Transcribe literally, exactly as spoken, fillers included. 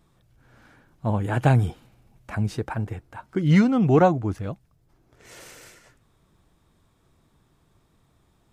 어, 야당이 당시에 반대했다. 그 이유는 뭐라고 보세요?